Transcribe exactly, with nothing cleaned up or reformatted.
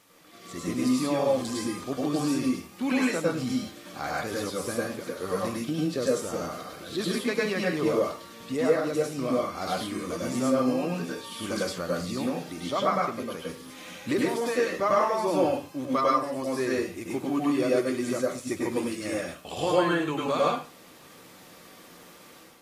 Cette émission vous est proposée tous les samedis à treize heures cinq, heure de Kinshasa. Je suis Kagami Akiwa, Pierre Yassinois assure la mise en monde sous la supervision de Jean-Marc Betré. Les Français parlons ou parlent français et coproduits avec les artistes et comédiens Romain Domba,